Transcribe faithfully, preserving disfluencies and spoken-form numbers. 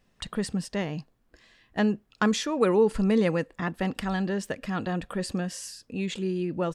to Christmas Day. And I'm sure we're all familiar with advent calendars that count down to Christmas, usually well